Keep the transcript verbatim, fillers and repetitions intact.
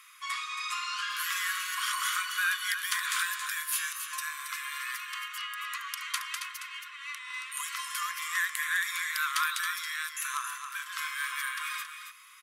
والدنيا جاية عليا تعبان.